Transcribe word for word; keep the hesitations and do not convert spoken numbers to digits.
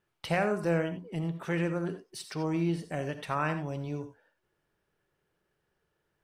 tell their incredible stories at the time when you